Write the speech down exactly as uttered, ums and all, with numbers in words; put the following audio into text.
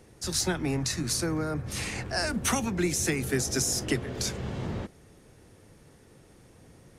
It'll snap me in two, so uh, uh, probably safest to skip it.